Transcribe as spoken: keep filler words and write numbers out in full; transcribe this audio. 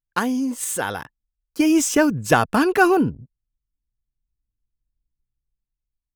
आइँ साला, के यी स्याउ जापानका हुन्?